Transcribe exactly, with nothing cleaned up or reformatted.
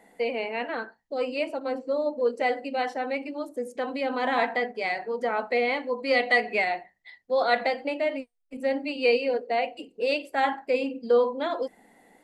हैं, है ना। तो ये समझ लो बोलचाल की भाषा में कि वो सिस्टम भी हमारा अटक गया है, वो जहाँ पे है वो भी अटक गया है। वो अटकने का रीजन भी यही होता है कि एक साथ कई लोग ना